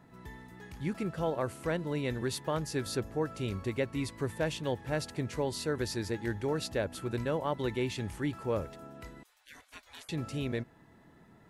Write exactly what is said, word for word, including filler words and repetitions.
You can call our friendly and responsive support team to get these professional pest control services at your doorsteps with a no-obligation free quote. Your technician team